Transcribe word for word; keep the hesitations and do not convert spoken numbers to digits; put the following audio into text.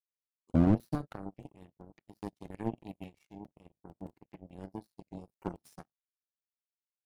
Tulsa County Airport is a general aviation airport located near the city of Tulsa.